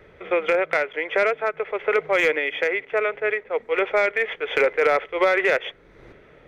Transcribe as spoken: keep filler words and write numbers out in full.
سازراه قزوین کر از حد فاصله پایانه شهید کلانتری تا پل فردیس به صورت رفت و برگشت.